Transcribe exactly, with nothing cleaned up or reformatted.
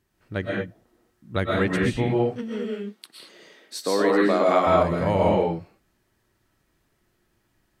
like like, like, like rich, rich people. people. Mm-hmm. Stories about how like, oh